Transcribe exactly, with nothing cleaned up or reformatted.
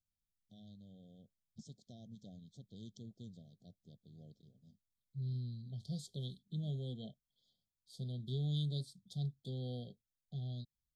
あの、セクターみたいにちょっと影響を受けるんじゃないかってやっぱ言われてるよね。うん、まあ確かに今思えば、その病院がちゃんと、あ